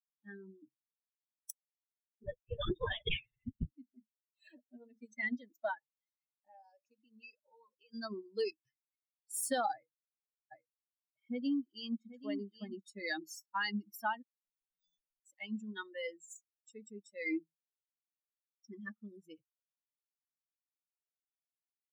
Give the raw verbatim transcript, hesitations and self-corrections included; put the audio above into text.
Um, let's get on to it. We're on a few tangents, but uh, keeping you all in the loop. So, heading into heading twenty twenty-two, in. I'm I'm excited. It's angel numbers two two two, and how cool is it?